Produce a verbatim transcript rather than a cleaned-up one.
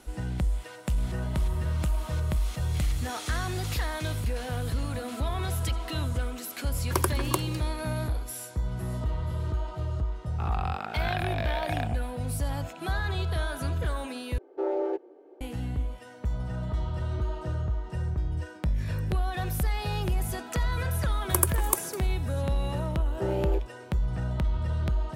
Now I'm the kind of girl who don't wanna stick around just cause you're famous. uh, Everybody knows that money doesn't blow me away. What I'm saying is that diamonds don't impress me, boy.